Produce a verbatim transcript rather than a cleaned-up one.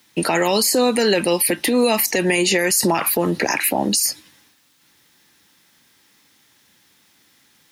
are also available for two of the major smartphone platforms.